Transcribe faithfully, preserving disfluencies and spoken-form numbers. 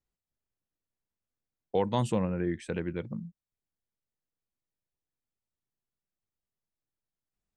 Oradan sonra nereye yükselebilirdim?